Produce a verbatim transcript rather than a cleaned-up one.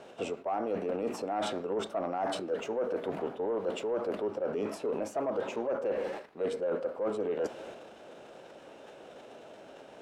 županije, dionici našeg društva na način da čuvate tu kulturu, da čuvate tu tradiciju, ne samo da čuvate, već da ju također i